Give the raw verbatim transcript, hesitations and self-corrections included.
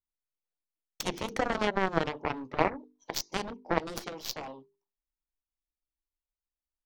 Qui fica la llevadora quan plou, estén quan ix el sol.